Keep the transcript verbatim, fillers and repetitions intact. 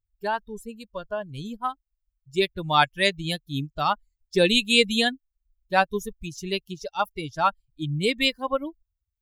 क्या तुसें गी पता नेईं हा जे टमाटरै दियां कीमतां चढ़ी गेदियां न? क्या तुस पिछले किश हफ्तें शा इन्ने बेखबर ओ?